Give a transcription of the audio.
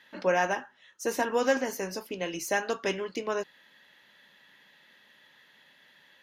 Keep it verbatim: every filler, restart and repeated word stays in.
temporada se salvó del descenso finalizando penúltimo de